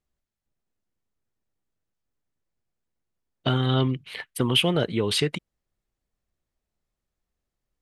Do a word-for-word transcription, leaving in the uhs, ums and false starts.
嗯，怎么说呢？有些地